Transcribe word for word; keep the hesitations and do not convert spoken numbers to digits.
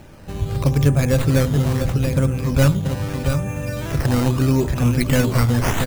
computer virus হলে আপনারা programme programme এখানে অনেকগুলো কম্পিউটার ভাইরাস